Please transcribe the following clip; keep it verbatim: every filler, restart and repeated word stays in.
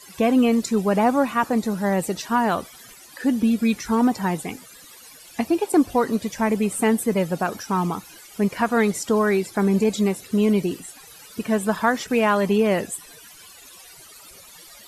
getting into whatever happened to her as a child could be re-traumatizing. I think it's important to try to be sensitive about trauma when covering stories from Indigenous communities, because the harsh reality is,